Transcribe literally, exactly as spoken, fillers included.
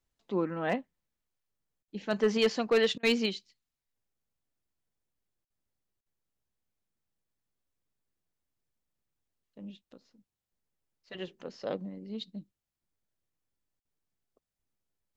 futuro, não é? E fantasia são coisas que não existem. Cenas de passado. Cenas de passado não existem.